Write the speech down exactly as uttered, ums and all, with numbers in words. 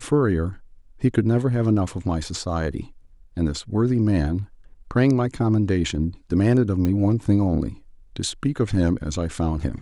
Fourier, he could never have enough of my society, and this worthy man, praying my commendation, demanded of me one thing only, to speak of him as I found him.